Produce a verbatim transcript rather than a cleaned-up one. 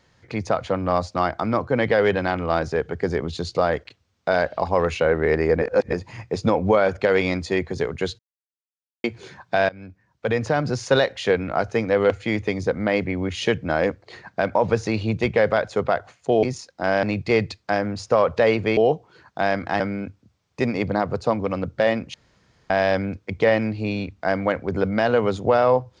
touch on last night. I'm not going to go in and analyze it because it was just like uh, a horror show, really, and it, it's, it's not worth going into because it will just. Um, but in terms of selection, I think there were a few things that maybe we should know. Um, obviously, he did go back to a back four, and he did um, start Davies, um, and didn't even have Vertonghen on the bench. Um, again, he um, went with Lamela as well.